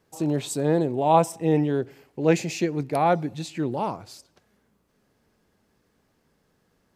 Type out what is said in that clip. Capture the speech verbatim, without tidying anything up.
in your sin and lost in your relationship with God, but just you're lost.